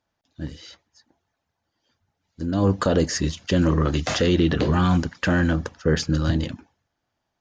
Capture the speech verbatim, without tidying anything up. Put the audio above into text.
The Nowell Codex is generally dated around the turn of the first millennium.